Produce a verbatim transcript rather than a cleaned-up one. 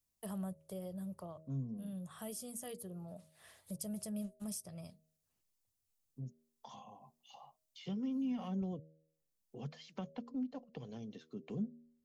ハマって、なんか、うん。うん、配信サイトでもめちゃめちゃ見ましたね。そっか。はちなみに、あの、私全く見たことがないんですけど、どん